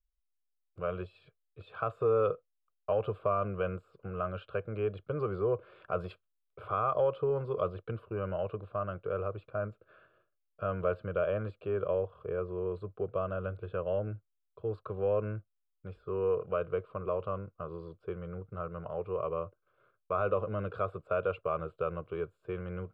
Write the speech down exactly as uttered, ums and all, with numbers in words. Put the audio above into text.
weil ich, ich hasse Autofahren, wenn es um lange Strecken geht. Ich bin sowieso, also ich fahre Auto und so, also ich bin früher immer Auto gefahren, aktuell habe ich keins, ähm, weil es mir da ähnlich geht, auch eher so suburbaner ländlicher Raum groß geworden, nicht so weit weg von Lautern, also so zehn Minuten halt mit dem Auto, aber war halt auch immer eine krasse Zeitersparnis dann, ob du jetzt zehn Minuten